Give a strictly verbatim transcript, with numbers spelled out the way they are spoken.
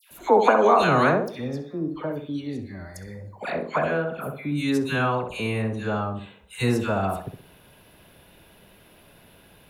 for quite a while now, right? Yeah, it's been quite a few years now. Yeah, quite quite a, a few years now, and um, his uh,